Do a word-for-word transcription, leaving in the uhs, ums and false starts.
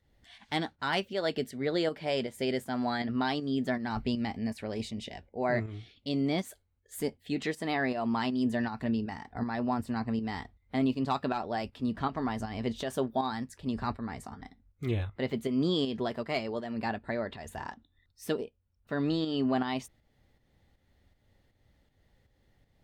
And I feel like it's really okay to say to someone, my needs are not being met in this relationship. Or mm. in this future scenario, my needs are not going to be met. Or my wants are not going to be met. And then you can talk about, like, can you compromise on it? If it's just a want, can you compromise on it? Yeah. But if it's a need, like, okay, well, then we got to prioritize that. So it, for me, when I...